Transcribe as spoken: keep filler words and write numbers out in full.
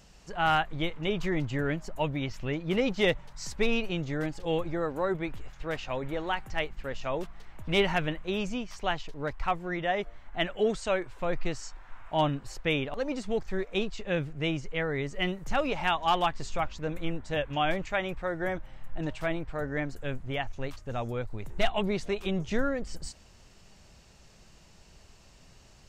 Uh, you need your endurance, obviously. You need your speed endurance or your aerobic threshold, your lactate threshold. You need to have an easy slash recovery day and also focus on speed. Let me just walk through each of these areas and tell you how I like to structure them into my own training program and the training programs of the athletes that I work with. Now, obviously, endurance